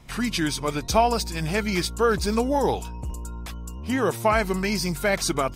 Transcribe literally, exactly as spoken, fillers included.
Creatures are the tallest and heaviest birds in the world. Here are five amazing facts about